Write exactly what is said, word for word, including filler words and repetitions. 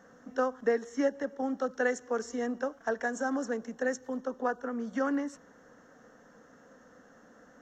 del siete punto tres por ciento, alcanzamos veintitrés punto cuatro millones.